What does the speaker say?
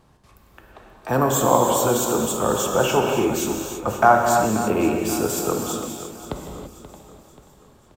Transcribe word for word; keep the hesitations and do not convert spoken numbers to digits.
Anisoff systems are a special case of axiom A systems.